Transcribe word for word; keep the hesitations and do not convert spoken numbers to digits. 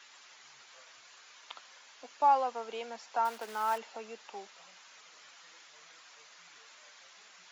упала во время станда на альфа youtube